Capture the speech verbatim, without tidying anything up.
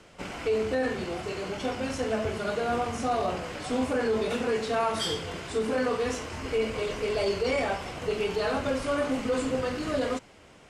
En términos de que muchas veces las personas de edad avanzada sufren lo que es el rechazo, sufren lo que es eh, eh, la idea de que ya la persona cumplió su cometido y ya no